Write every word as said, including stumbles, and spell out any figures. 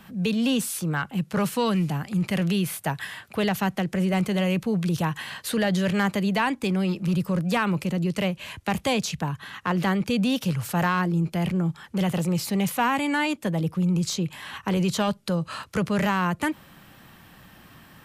bellissima e profonda intervista, quella fatta al Presidente della Repubblica sulla giornata di Dante. Noi vi ricordiamo che Radio tre partecipa al Dante D, che lo farà all'interno della trasmissione Fahrenheit dalle quindici alle diciotto, proporrà tanti